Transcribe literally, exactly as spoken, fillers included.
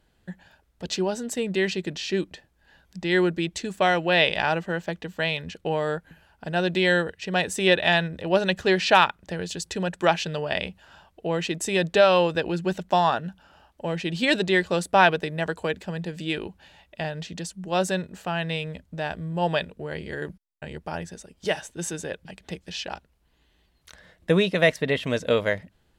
but she wasn't seeing deer she could shoot. The deer would be too far away, out of her effective range, or another deer, she might see it and it wasn't a clear shot. There was just too much brush in the way. Or she'd see a doe that was with a fawn. Or she'd hear the deer close by, but they'd never quite come into view. And she just wasn't finding that moment where your, you know, your body says, like, yes, this is it. I can take this shot. The week of expedition was over,